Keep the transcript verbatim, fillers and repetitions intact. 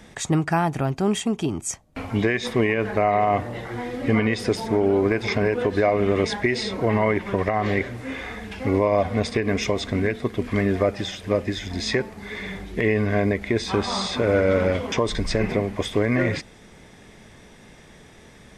Kakšnem kadru, Anton Šenkinc. Dejstvo je, da je ministrstvo v letošnjem letu objavilo razpis o novih programih v naslednjem šolskem letu, to pomeni dva tisoč dva tisoč deset, in nekje se s šolskim centrom v Postojni